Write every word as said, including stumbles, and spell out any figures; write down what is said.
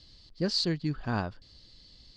Yes, sir, you have.